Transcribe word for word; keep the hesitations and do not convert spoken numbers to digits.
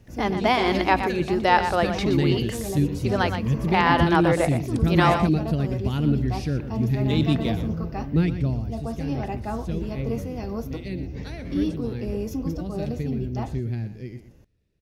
And then after you do that for like two weeks, you can like add another day. You know, come up to like the bottom of your shirt. You hang baby gown. My God. La cual se llevará a cabo el día trece de agosto. Y es un gusto poderles invitar.